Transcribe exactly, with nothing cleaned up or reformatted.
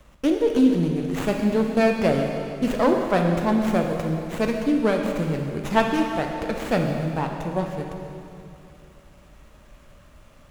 In the evening of the second or third day, his old friend Tom Surbiton said a few words to him which had the effect of sending him back to Rufford.